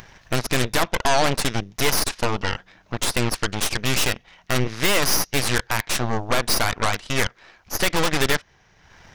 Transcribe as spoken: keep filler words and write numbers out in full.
and it's going to dump it all into the dist folder, which stands for distribution. And this is your actual website right here. Let's take a look at the difference.